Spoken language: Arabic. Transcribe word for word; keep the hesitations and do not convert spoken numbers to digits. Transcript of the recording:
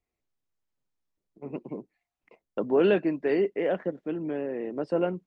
طب بقول لك انت، ايه ايه اخر فيلم مثلا